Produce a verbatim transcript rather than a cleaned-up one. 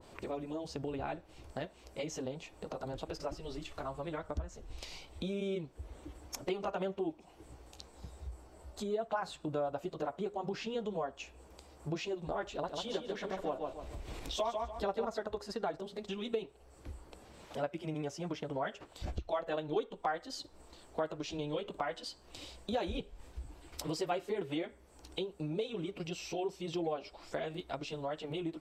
que vai o limão, cebola e alho, né? É excelente. Tem um tratamento, só pesquisar sinusite, o canal familiar que vai aparecer. E tem um tratamento que é o clássico da, da fitoterapia com a buchinha do norte. A buchinha do norte, ela, ela tira, tira puxa pra fora. fora. Só, Só que ela tem uma certa toxicidade, então você tem que diluir bem. Ela é pequenininha assim, a buchinha do norte. Corta ela em oito partes. Corta a buchinha em oito partes. E aí, você vai ferver em meio litro de soro fisiológico. Ferve a buchinha do norte em meio litro